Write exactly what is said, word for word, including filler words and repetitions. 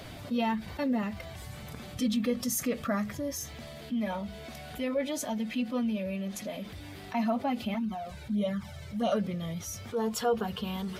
Yeah, I'm back. Did you get to skip practice? No. There were just other people in the arena today. I hope I can, though. Yeah, that would be nice. Let's hope I can.